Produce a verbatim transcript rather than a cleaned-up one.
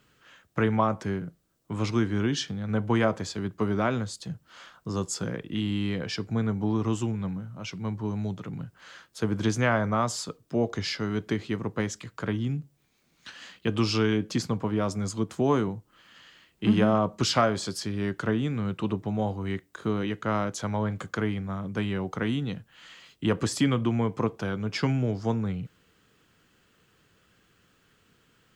приймати важливі рішення, не боятися відповідальності за це, і щоб ми не були розумними, а щоб ми були мудрими. Це відрізняє нас поки що від тих європейських країн. Я дуже тісно пов'язаний з Литвою, і угу. я пишаюся цією країною, ту допомогу, як, яка ця маленька країна дає Україні. І я постійно думаю про те, ну чому вони